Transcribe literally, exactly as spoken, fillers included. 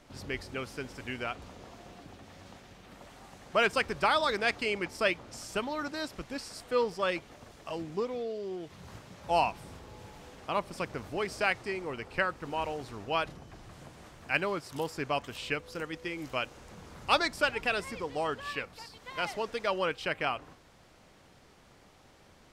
This makes no sense to do that. But it's like the dialogue in that game, it's like similar to this, but this feels like a little off. I don't know if it's like the voice acting or the character models or what. I know it's mostly about the ships and everything, but I'm excited to kind of see the large ships. That's one thing I want to check out.